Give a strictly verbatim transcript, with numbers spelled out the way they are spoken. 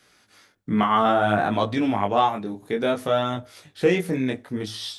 مع مقضينه مع بعض وكده. فشايف انك مش